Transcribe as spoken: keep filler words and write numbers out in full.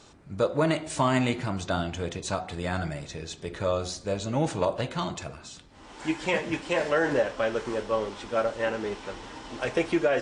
But when it finally comes down to it, it's up to the animators, because there's an awful lot they can't tell us. You can't, you can't learn that by looking at bones. You've got to animate them. I think you guys